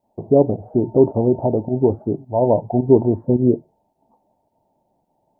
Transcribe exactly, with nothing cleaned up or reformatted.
标本室都成为他的工作室，往往工作至深夜。